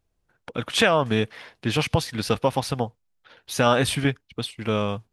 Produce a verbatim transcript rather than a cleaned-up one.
Elle coûte cher, hein, mais les gens, je pense qu'ils le savent pas forcément. C'est un S U V. Je sais pas si tu l'as.